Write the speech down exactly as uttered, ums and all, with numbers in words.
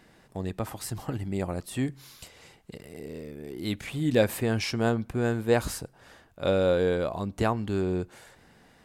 On n'est pas forcément les meilleurs là-dessus. Et, et puis, il a fait un chemin un peu inverse euh, en termes de...